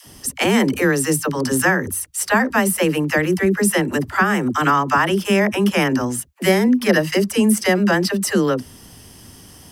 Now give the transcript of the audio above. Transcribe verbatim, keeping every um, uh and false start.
and irresistible desserts. Start by saving thirty-three percent with Prime on all body care and candles. Then get a fifteen-stem bunch of tulip.